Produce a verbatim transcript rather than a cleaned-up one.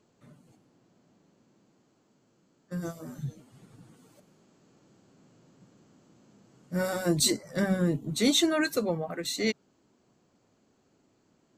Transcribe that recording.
うん、うん、じ、うん、人種のるつぼもあるし、